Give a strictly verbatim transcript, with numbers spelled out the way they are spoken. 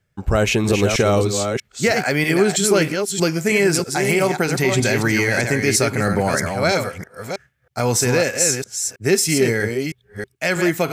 impressions the on the shows. Yeah, I mean, it was just like, like the thing is, I hate all the presentations every year. I think they suck and are boring. However, I will say this: this year, every fucking